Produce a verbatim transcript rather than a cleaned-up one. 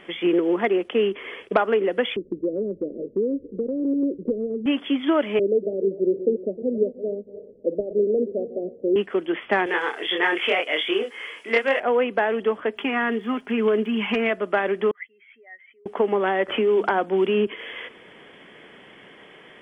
ژین و هەریەکەی با بڵێن لە بەشێکی جیاوازێکی زۆر هەیە لە داروزروستەی کە هەریەکە با بڵێن لەم پاسەی کوردستانە ژنانتیای ئەژین لەبەر ئەوەی بارودۆخەکەیان زۆر پەیوەندی هەیە بە بارودۆخی سیاسی و کۆمەڵایەتی و ئابووری